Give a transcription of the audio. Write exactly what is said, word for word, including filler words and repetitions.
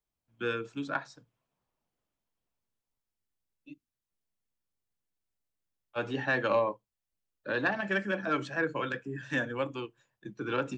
بفلوس احسن. اه دي حاجه اه. آه، لا انا كده كده الحقيقة مش عارف اقول لك ايه يعني برضو. انت دلوقتي